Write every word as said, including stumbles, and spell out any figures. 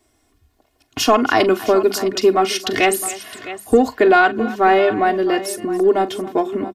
schon eine Folge zum Thema Stress hochgeladen, weil meine letzten Monate und Wochen